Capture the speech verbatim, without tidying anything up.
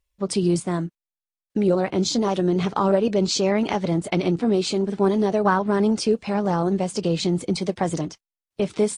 to use them. Mueller and Schneiderman have already been sharing evidence and information with one another while running two parallel investigations into the president. If this